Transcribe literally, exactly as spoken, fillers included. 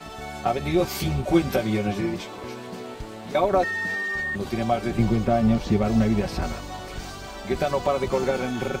Ha vendido cincuenta millones de discos. Y ahora no tiene más de cincuenta años, llevar una vida sana. Guetta no para de colgar en